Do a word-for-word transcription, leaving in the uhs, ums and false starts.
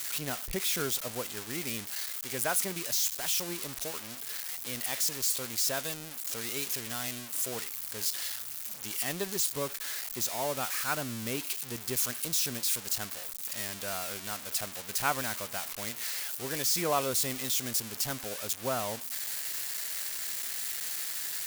Peanut pictures of what you're reading, because that's going to be especially important in Exodus thirty-seven, thirty-eight, thirty-nine, forty, because the end of this book is all about how to make the different instruments for the temple, and uh, not the temple, the tabernacle at that point. We're going to see a lot of those same instruments in the temple as well.